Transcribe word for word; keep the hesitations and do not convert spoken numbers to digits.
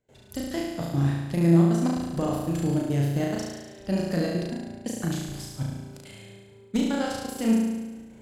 Der trägt auch mal, denn genau das macht Huber auf den Touren, die er fährt, denn das Gelände ist anspruchsvoll. Wie man das trotzdem